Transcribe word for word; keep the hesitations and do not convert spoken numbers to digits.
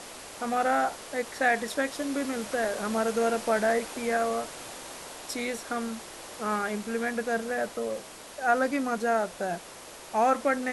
हमारा एक सेटिस्फेक्शन भी मिलता है, हमारे द्वारा पढ़ाई किया हुआ चीज़ हम इम्प्लीमेंट कर रहे हैं तो अलग ही मज़ा आता है और पढ़ने